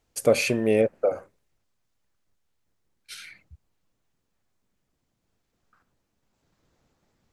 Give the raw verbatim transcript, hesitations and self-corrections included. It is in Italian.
sta scimmietta.